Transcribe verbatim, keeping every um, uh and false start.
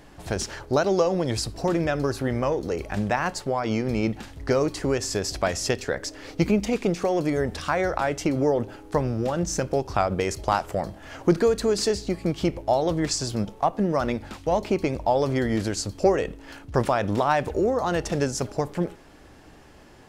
let alone when you're supporting members remotely, and that's why you need GoToAssist by Citrix. You can take control of your entire I T world from one simple cloud-based platform. With GoToAssist, you can keep all of your systems up and running while keeping all of your users supported, provide live or unattended support from